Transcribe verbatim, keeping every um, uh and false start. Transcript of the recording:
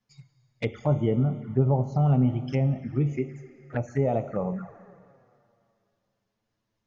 est troisième, devançant l'Américaine Griffith, placée à la corde.